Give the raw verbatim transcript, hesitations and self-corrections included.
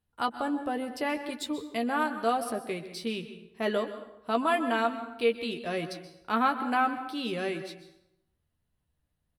अपन परिचय किछु एना दऽ सकैत छी, हैलो, हमर नाम केटी अछि, अहाँक नाम की अछि?